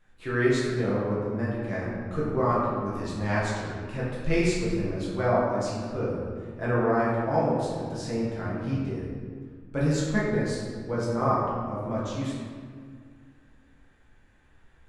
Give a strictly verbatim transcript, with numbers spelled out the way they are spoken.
Curious to know what the mendicant could want with his master, he kept pace with him as well as he could, and arrived almost at the same time he did. But his quickness was not of much use.